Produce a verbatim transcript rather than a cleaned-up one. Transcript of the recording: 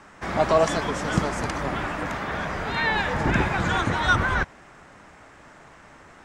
Attends là, ça, ça, ça, ça, ça.